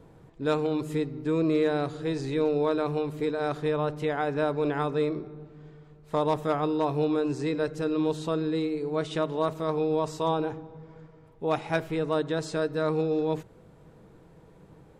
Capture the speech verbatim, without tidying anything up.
لهم في الدنيا خزي ولهم في الآخرة عذاب عظيم. فرفع الله منزلة المصلي وشرفه وصانه وحفظ جسده